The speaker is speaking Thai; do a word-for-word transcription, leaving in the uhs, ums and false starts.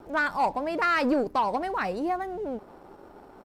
ลาออกก็ไม่ได้อยู่ต่อก็ไม่ไหวเฮียมัน